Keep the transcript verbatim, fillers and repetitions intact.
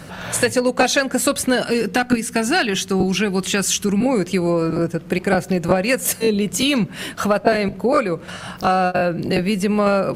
Кстати, Лукашенко, собственно, так и сказали, что уже вот сейчас штурмуют его этот прекрасный дворец, летим, хватаем Колю. А, видимо,